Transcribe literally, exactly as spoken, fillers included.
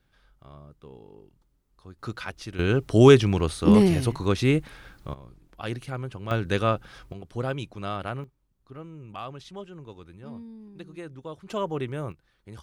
어, 또 그 가치를 보호해 줌으로써 네. 계속 그것이 어, 아 이렇게 하면 정말 내가 뭔가 보람이 있구나라는 그런 마음을 심어주는 거거든요. 음. 근데 그게 누가 훔쳐가 버리면